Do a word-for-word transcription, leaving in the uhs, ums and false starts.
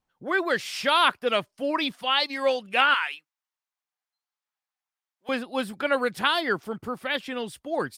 We were shocked that a forty-five-year-old guy was, was going to retire from professional sports.